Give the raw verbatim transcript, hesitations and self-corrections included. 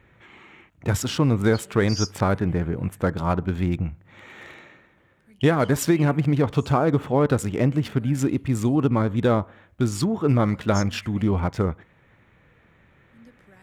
Das ist schon eine sehr strange Zeit, in der wir uns da gerade bewegen. Ja, deswegen habe ich mich auch total gefreut, dass ich endlich für diese Episode mal wieder Besuch in meinem kleinen Studio hatte.